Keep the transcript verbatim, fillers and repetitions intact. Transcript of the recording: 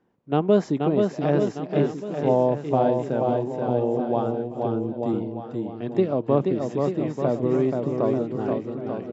Number sequence is S S four five seven zero one two D and date of birth is sixteen February two thousand nine.